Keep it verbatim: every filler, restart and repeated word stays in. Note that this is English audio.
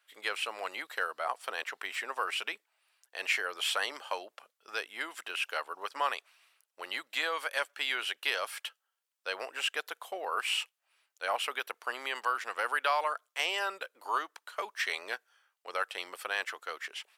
You can give someone you care about Financial Peace University and share the same hope that you've discovered with money. When you give F P U as a gift, they won't just get the course, they also get the premium version of Every Dollar and group coaching with our team of financial coaches.